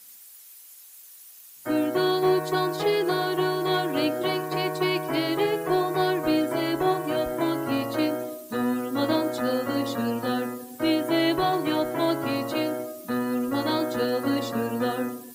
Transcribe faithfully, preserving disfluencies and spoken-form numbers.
Kırdan uçan çınarlar, renk renk çiçekleri konar. Bize bal yapmak için durmadan çalışırlar. Bize bal yapmak için durmadan çalışırlar.